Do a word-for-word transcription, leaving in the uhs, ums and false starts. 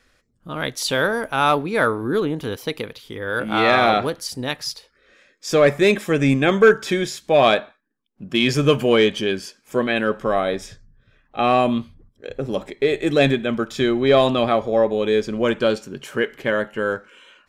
All right, sir. Uh, we are really into the thick of it here. Yeah. Uh, what's next? So I think for the number two spot, these are the Voyages from Enterprise. Um, look, it, it landed number two. We all know how horrible it is and what it does to the Trip character.